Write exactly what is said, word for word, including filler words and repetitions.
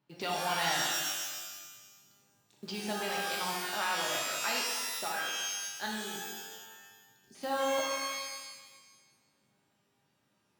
I don't want to do something like in on uh, whatever. I sorry. Um. So